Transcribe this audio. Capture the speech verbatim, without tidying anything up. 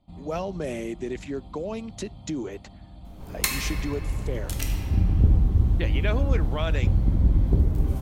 well made that if you're going to do it, uh, you should do it fair. Yeah, you know who would run a